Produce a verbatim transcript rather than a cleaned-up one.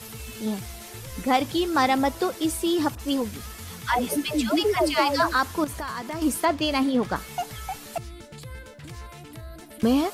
Yes. घर की मरम्मत तो इसी हफ्ते होगी और इसमें जो भी खर्च आएगा आपको उसका आधा हिस्सा देना ही होगा। मैं